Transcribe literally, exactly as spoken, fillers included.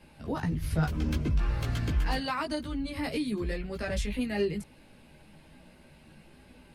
وألف. العدد النهائي للمترشحين